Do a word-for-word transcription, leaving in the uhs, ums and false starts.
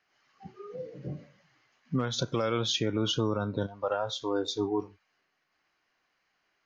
No está claro si el uso durante el embarazo es seguro.